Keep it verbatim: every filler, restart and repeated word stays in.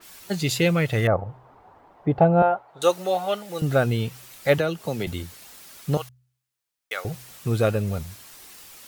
जिसे मायथाइयाव बिथाङा जगमोहन मुंद्रानि एडाल्ट कमेडी नटीआव नुजादोंमोन।